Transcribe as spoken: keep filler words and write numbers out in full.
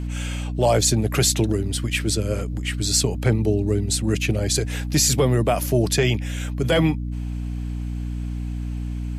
lives in the Crystal Rooms, which was a which was a sort of pinball rooms, Rich and I. So this is when we were about fourteen. But then